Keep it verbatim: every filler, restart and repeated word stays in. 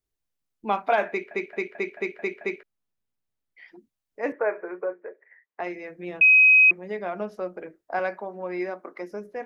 Más práctica, tic, tic, tic, tic, tic, tic. Exacto, exacto. Ay, Dios mío, hemos llegado nosotros a la comodidad, porque eso es de